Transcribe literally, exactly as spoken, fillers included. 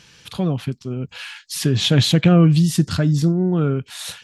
of Thrones, en fait. Euh, c'est, ch- chacun vit ses trahisons. Euh,